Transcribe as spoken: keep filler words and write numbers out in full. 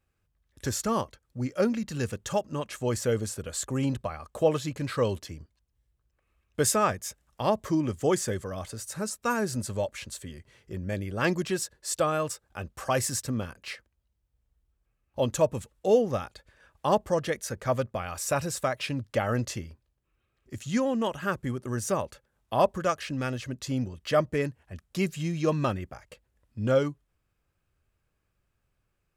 To start, we only deliver top-notch voiceovers that are screened by our quality control team. Besides, our pool of voiceover artists has thousands of options for you in many languages, styles, and prices to match. On top of all that, our projects are covered by our satisfaction guarantee. If you're not happy with the result, our production management team will jump in and give you your money back. No